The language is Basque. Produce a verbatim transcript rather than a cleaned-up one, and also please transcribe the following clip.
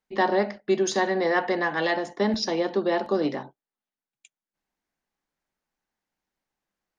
Herritarrek birusaren hedapena galarazten saiatu beharko dira.